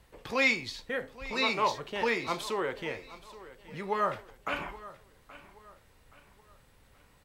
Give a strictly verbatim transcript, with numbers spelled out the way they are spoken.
Please. Here. Please. No, I can't. Please. I'm sorry, I can't. I'm sorry, I can't. You were.